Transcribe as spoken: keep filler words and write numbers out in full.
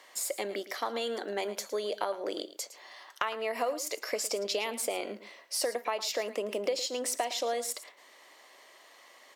and becoming mentally elite. I'm your host, Kristen Jansen, certified strength and conditioning specialist,